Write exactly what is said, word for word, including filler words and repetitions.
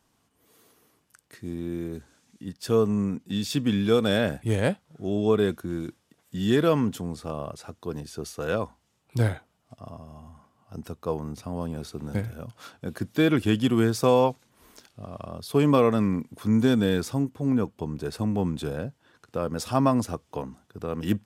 그 이천이십일 년에 예. 오월에 그 이해람 중사 사건이 있었어요. 네. 아, 안타까운 상황이었었는데요. 네. 그때를 계기로 해서 아, 소위 말하는 군대 내 성폭력 범죄, 성범죄, 그다음에 사망 사건, 그다음에 입